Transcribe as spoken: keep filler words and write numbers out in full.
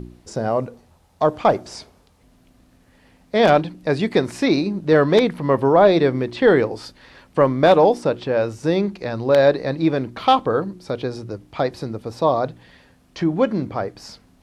sound are pipes. And as you can see, they're made from a variety of materials, from metal such as zinc and lead and even copper, such as the pipes in the facade, to wooden pipes.